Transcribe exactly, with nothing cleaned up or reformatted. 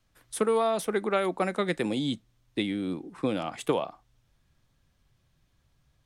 それはそれぐらいお金かけてもいいっていう風な人は